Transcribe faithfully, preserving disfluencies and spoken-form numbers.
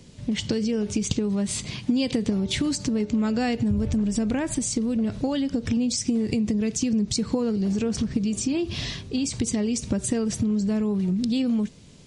Что делать, если у вас нет этого чувства, и помогает нам в этом разобраться сегодня Олика, клинический интегративный психолог для взрослых и детей и специалист по целостному здоровью. Ей вы можете